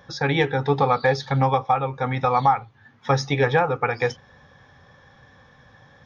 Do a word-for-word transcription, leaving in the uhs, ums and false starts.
seria que tota la pesca no agafara el camí de la mar, fastiguejada per aquest